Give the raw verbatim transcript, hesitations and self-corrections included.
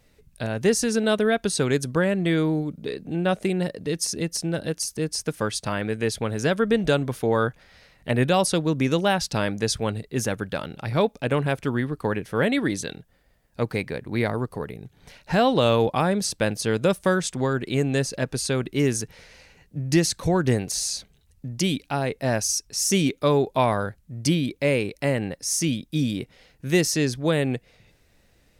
Uh, this is another episode. It's brand new. Nothing. It's it's it's it's the first time that this one has ever been done before, and it also will be the last time this one is ever done. I hope I don't have to re-record it for any reason. Okay, good. We are recording. Hello, I'm Spencer. The first word in this episode is discordance. D I S C O R D A N C E. This is when